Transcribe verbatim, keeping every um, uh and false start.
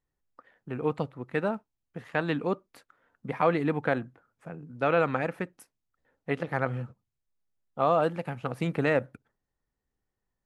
للقطط وكده، بتخلي القط بيحاول يقلبه كلب. فالدولة لما عرفت قالت لك احنا مش اه قالت لك احنا مش ناقصين كلاب.